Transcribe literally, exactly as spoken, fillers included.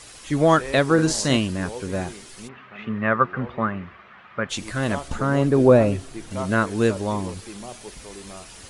She weren't ever the same after that. She never complained, but she kind of pined away and did not live long.